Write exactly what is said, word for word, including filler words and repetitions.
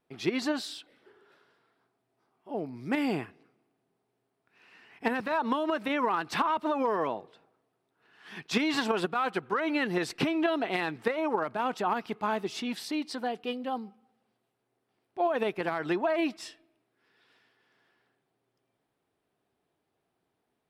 Jesus? Oh, man. And at that moment, they were on top of the world. Jesus was about to bring in his kingdom, and they were about to occupy the chief seats of that kingdom. Boy, they could hardly wait.